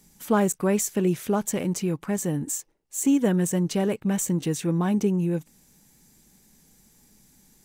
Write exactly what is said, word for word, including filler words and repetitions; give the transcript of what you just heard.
Flies gracefully flutter into your presence. See them as angelic messengers reminding you of